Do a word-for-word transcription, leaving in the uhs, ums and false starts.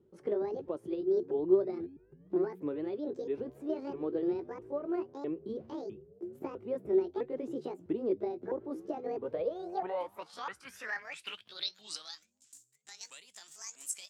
Вскрывали последние полгода. В основе новинки лежит свежая модульная платформа эм и эй. Соответственно, как это сейчас принято, корпус тяговой батареи является частью силовой структуры кузова. По габаритам флагманской